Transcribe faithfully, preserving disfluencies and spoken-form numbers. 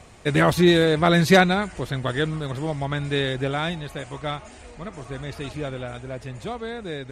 Diòcesi valenciana, pues, en qualsevol moment de, de l'any, en aquesta època, bueno, pues, de més eixida de la, de la gent jove, de, de